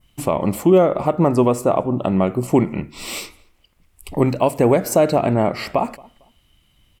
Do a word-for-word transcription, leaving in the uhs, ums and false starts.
Und früher hat man sowas da ab und an mal gefunden. Und auf der Webseite einer Sparkasse